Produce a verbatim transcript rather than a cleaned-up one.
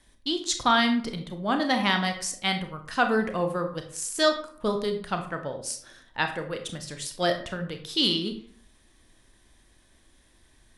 Each climbed into one of the hammocks and were covered over with silk quilted comfortables, after which Mister Split turned a key